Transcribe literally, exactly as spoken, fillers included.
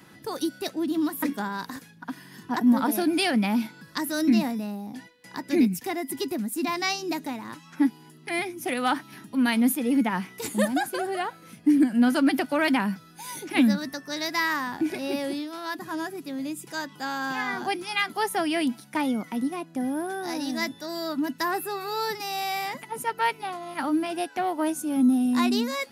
と言っておりますがあもう遊んでよね遊んでよね、うん、後で力つけても知らないんだからうんそれはお前のセリフだお前のセリフだ望むところだ望むところだえー、今まで話せて嬉しかったいやこちらこそ良い機会をありがとうありがとうまた遊ぼうね遊ぼうねおめでとうごしゅうねんありがとう